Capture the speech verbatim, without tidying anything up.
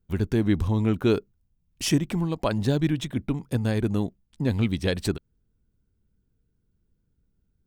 ഇവിടുത്തെ വിഭവങ്ങൾക്ക് ശരിക്കുമുള്ള പഞ്ചാബി രുചി കിട്ടും എന്നായിരുന്നു ഞങ്ങൾ വിചാരിച്ചത്.